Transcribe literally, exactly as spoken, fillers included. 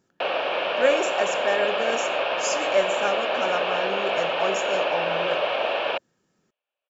braised asparagus, sweet and sour calamari, and oyster omelette.